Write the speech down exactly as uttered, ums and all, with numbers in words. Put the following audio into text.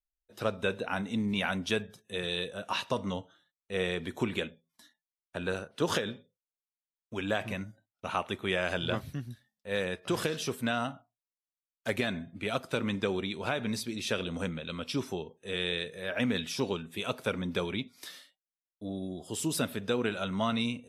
تردد عن إني عن جد أحتضنه بكل قلب. هلا توخل ولكن راح أعطيكم إياها هلا. توخل شفناه أجان بأكثر من دوري، وهاي بالنسبة لي شغلة مهمة لما تشوفوا عمل شغل في أكثر من دوري، وخصوصا في الدوري الألماني